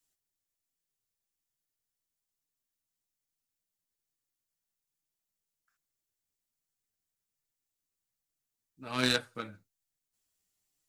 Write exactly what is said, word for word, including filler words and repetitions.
No, ya, bueno.